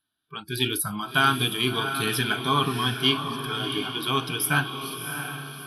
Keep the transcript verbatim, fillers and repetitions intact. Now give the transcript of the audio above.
Pronto si lo están matando, yo digo, quédese en la torre un momentico, mientras ayudan los otros, están.